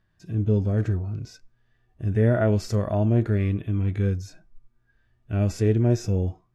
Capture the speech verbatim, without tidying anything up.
and build larger ones, and there I will store all my grain and my goods. And I will say to my soul,